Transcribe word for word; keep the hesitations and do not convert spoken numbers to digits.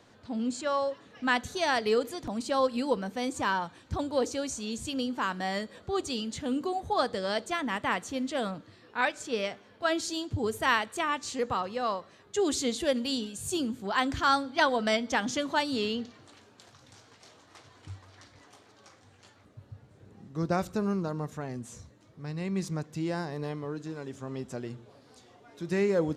同修马蒂尔刘兹同修与我们分享，通过修习心灵法门，不仅成功获得加拿大签证，而且观世音菩萨加持保佑，诸事顺利，幸福安康。让我们掌声欢迎。Good afternoon, Dharma friends. My name is Mattia and I'm originally from Italy. Today I would